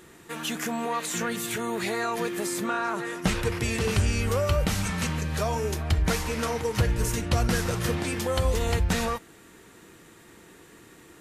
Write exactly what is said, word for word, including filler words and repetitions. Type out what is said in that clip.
You can walk straight through hell with a smile. You could be the hero, you get the gold. Breaking all the records, sleep I never could be broke. Yeah, do it.